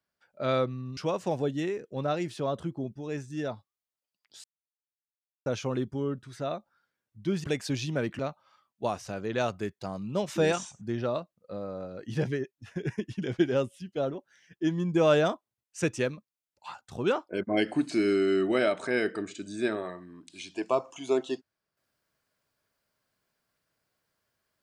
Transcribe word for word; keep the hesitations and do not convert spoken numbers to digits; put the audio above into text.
Hem, choix, faut envoyer. On arrive sur un truc où on pourrait se dire sachant l'épaule, tout ça. deuxième flex gym avec là, waouh, ça avait l'air d'être un enfer Yes. déjà. Heu, il avait il avait l'air super lourd et mine de rien, septième. Ah, trop bien! Et ben, écoute, heu, ouais, après, comme je te disais, hein, mmh, j'étais pas plus inquiet